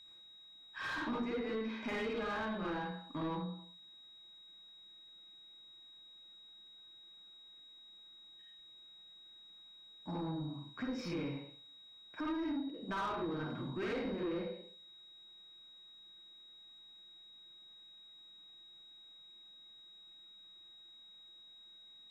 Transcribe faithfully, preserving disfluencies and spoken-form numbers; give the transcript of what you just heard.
어쨌든 달리기만 하는 거야. 어. 어, 그치. 평생 나도 나도. 왜? 근데 왜?